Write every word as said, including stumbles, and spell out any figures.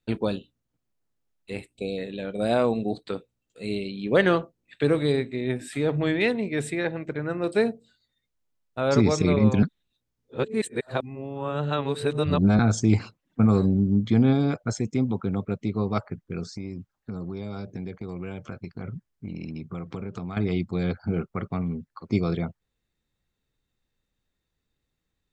tal cual. Este, la verdad, un gusto. Eh, y bueno, espero que, que sigas muy bien y que sigas entrenándote. A ver Sí, seguiré cuándo. entrenando. Oye, dejamos a Buceto, no. Nada, sí. Bueno, yo no, hace tiempo que no practico básquet, pero sí lo voy a tener que volver a practicar y para poder retomar y ahí poder jugar con, contigo, Adrián.